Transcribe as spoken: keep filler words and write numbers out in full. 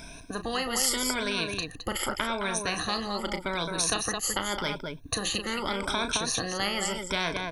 The boy was soon relieved, but for hours they hung over the girl, who suffered sadly, till she grew unconscious and lay as if dead.